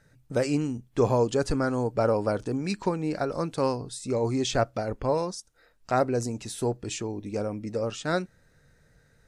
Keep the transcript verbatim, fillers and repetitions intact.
و این دو حاجت منو برآورده میکنی الان تا سیاهی شب برپاست، قبل از اینکه صبح بشه و دیگران بیدار شن.